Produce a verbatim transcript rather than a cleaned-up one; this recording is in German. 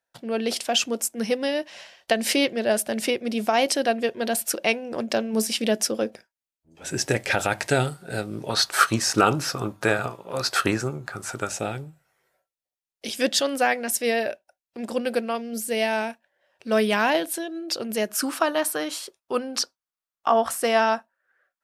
nur lichtverschmutzten Himmel, dann fehlt mir das, dann fehlt mir die Weite, dann wird mir das zu eng und dann muss ich wieder zurück. Was ist der Charakter ähm, Ostfrieslands und der Ostfriesen? Kannst du das sagen? Ich würde schon sagen, dass wir im Grunde genommen sehr loyal sind und sehr zuverlässig und auch sehr